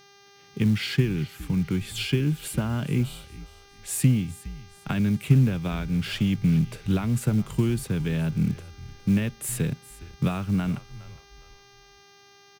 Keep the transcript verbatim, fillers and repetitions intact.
im Schilf, und durchs Schilf sah ich sie, einen Kinderwagen schiebend, langsam größer werdend. Netze waren an